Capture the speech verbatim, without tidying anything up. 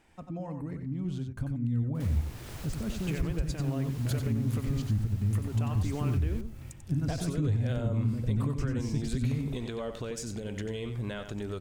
More great music coming your way, especially Jeremy, that sounded like something from, from the top you wanted to do? Absolutely. Um, incorporating music into our place has been a dream, and now at the new location.